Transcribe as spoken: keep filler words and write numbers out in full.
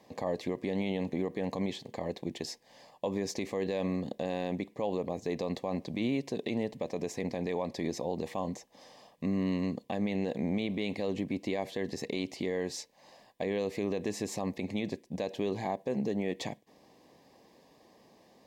card, European Union, European Commission card, which is obviously for them a big problem, as they don't want to be in it, but at the same time they want to use all the funds. Um, I mean, me being L G B T after this eight years, I really feel that this is something new that, that will happen, the new chapter.